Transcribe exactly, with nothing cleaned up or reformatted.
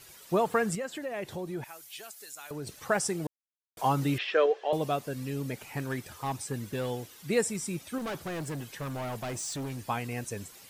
Well, friends, yesterday I told you how just as I was pressing on the show all about the new McHenry Thompson bill, the S E C threw my plans into turmoil by suing Binance and